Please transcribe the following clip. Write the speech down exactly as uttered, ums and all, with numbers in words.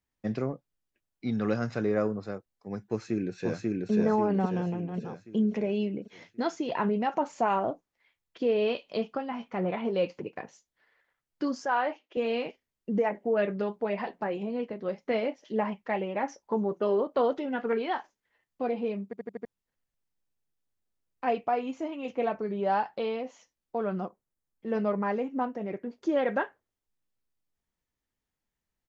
entro y no lo dejan salir a uno, o sea, ¿cómo es posible? O sea, posible, o sea, No, no, no, no, no, no. Increíble. No, sí, a mí me ha pasado que es con las escaleras eléctricas. Tú sabes que de acuerdo pues al país en el que tú estés, las escaleras, como todo, todo tiene una prioridad. Por ejemplo, hay países en el que la prioridad es, o lo, no- lo normal es mantener tu izquierda